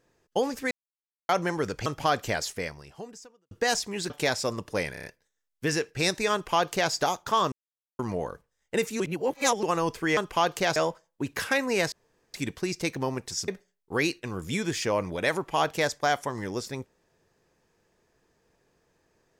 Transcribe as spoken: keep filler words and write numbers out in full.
Only Three, proud member of the Pantheon Podcast family, home to some of the best music podcasts on the planet. Visit pantheon podcast dot com for more. And if you want one oh three on podcast, we kindly ask you to please take a moment to subscribe, rate, and review the show on whatever podcast platform you're listening to.